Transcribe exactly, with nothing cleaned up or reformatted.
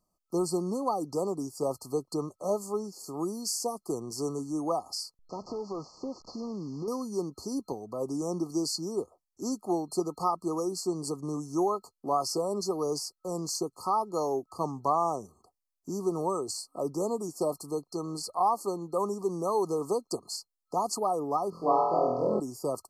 There's a new identity theft victim every three seconds in the U S That's over fifteen million people by the end of this year, equal to the populations of New York, Los Angeles, and Chicago combined. Even worse, identity theft victims often don't even know they're victims. That's why LifeLock Identity Theft